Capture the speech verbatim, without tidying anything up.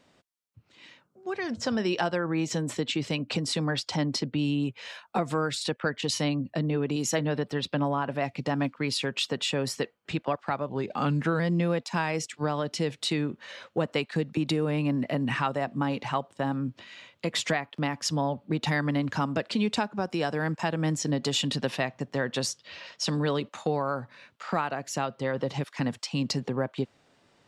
What are some of the other reasons that you think consumers tend to be averse to purchasing annuities? I know that there's been a lot of academic research that shows that people are probably under-annuitized relative to what they could be doing and, and how that might help them extract maximal retirement income. But can you talk about the other impediments in addition to the fact that there are just some really poor products out there that have kind of tainted the reputation